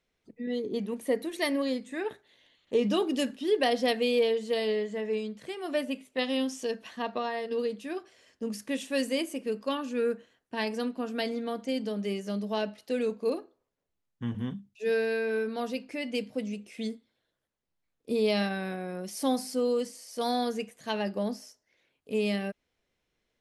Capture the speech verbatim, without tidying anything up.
Oui, et donc ça touche la nourriture. Et donc depuis, bah, j'avais j'a- j'avais une très mauvaise expérience euh, par rapport à la nourriture. Donc ce que je faisais, c'est que quand je, par exemple, quand je m'alimentais dans des endroits plutôt locaux, Mhm. je mangeais que des produits cuits et euh, sans sauce, sans extravagance. Et, euh,